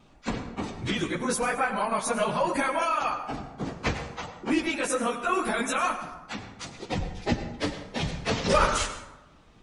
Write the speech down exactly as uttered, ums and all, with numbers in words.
呢度嘅 Boost WiFi 網絡信號好強喎，呢邊嘅信號都強咗。